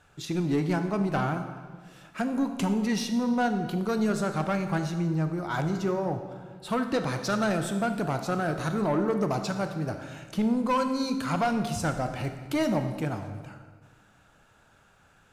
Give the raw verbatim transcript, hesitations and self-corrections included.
지금 얘기한 겁니다. 한국경제신문만 김건희 여사 가방에 관심이 있냐고요? 아니죠. 서울대 봤잖아요. 순방때 봤잖아요. 다른 언론도 마찬가지입니다. 김건희 가방 기사가 백 개 넘게 나옵니다.